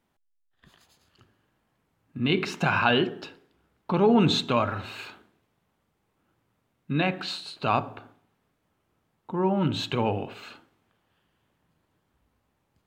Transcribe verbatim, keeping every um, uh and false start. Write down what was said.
Nächster Halt Kronsdorf. Next stop Kronsdorf.